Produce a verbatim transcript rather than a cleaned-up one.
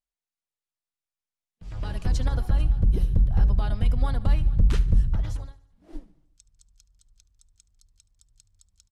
About to catch another fight, yeah. The apple bottom make him wanna bite. I just wanna